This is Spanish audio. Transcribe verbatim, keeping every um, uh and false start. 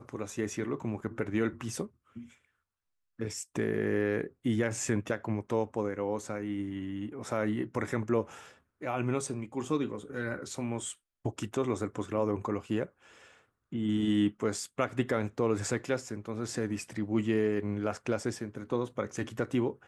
por así decirlo, como que perdió el piso. Este, y ya se sentía como todopoderosa y, o sea, y, por ejemplo, al menos en mi curso, digo, eh, somos poquitos los del posgrado de oncología y pues prácticamente todos los días hay clases, entonces se distribuyen las clases entre todos para que sea equitativo